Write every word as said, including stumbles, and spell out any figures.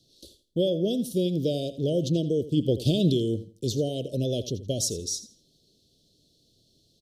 Well, one thing that a large number of people can do is ride on electric buses.